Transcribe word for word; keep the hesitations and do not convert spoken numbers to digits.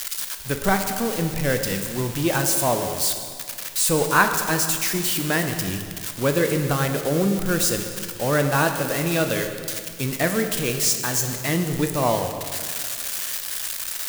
The practical imperative will be as follows. So act as to treat humanity, whether in thine own person or in that of any other, in every case as an end withal.